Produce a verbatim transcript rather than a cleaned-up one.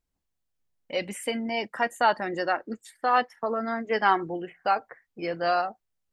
E, biz seninle kaç saat önceden, üç saat falan önceden buluşsak ya da